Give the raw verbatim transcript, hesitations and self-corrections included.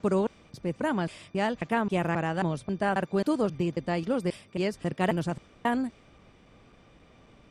pro programa especial acá que arrabaramos contar todos de detalles los de que es cercanos a